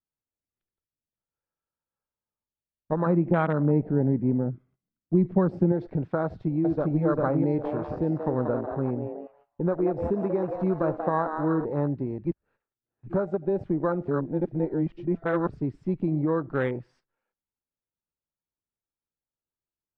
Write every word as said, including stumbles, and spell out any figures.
Almighty God, our Maker and Redeemer, we poor sinners confess to you that we are by nature sinful and unclean, and that we have sinned against you by thought, word, and deed. Because of this, we run through mercy, seeking your grace.